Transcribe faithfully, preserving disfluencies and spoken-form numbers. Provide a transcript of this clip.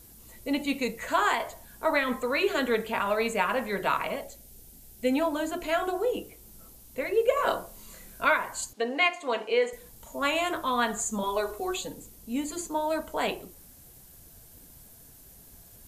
then if you could cut around three hundred calories out of your diet, then you'll lose a pound a week. There you go. All right, the next one is plan on smaller portions. Use a smaller plate.